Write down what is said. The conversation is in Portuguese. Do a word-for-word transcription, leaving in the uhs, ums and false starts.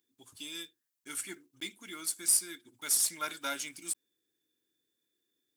porque eu fiquei bem curioso com, esse, com essa similaridade entre os